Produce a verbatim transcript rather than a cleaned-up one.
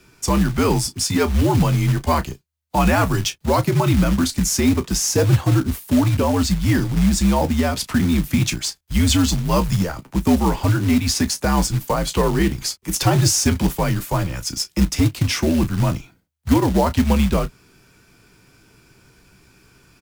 on your bills so you have more money in your pocket. On average, Rocket Money members can save up to seven hundred forty dollars a year when using all the app's premium features. Users love the app with over one hundred eighty-six thousand five-star ratings. It's time to simplify your finances and take control of your money. Go to rocket money dot com.